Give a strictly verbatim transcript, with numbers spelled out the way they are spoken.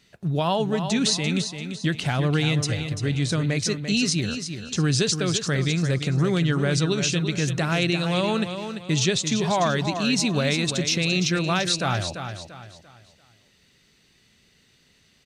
while, while reducing, reducing your calorie, your calorie intake. intake. Riduzone makes it easier, easier to resist those cravings that can ruin your resolution because dieting alone is just too hard. The easy way is to change your lifestyle.